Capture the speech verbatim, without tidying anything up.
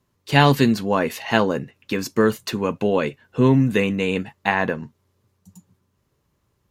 Calvin's wife, Helen, gives birth to a boy, whom they name Adam.